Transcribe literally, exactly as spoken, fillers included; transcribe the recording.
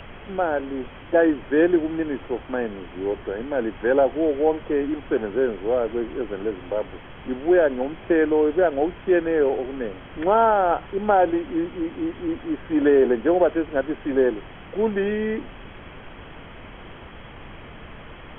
imali kayiveli ku-Ministry of Mines yodwa, imali ivela kuwo konke imisebenzi eyenziwayo ezweni leZimbabwe, ibuya ngomthelo, ibuya ngokutshiyeneyo okuningi. Nxa imali isilele njengoba sesingathi isilele kuli